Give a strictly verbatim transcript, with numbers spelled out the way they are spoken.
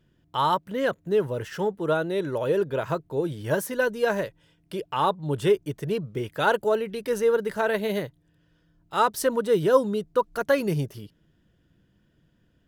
आपने अपने वर्षों पुराने लॉयल ग्राहक को यह सिला दिया है कि आप मुझे इतनी बेकार क्वॉलिटी के ज़ेवर दिखा रहे हैं? आपसे मुझे यह उम्मीद तो कतई नहीं थी।